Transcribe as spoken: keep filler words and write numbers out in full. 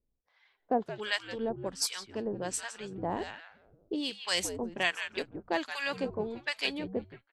Calcula tú la porción que les vas a brindar y puedes comprar. Yo calculo que con un pequeño que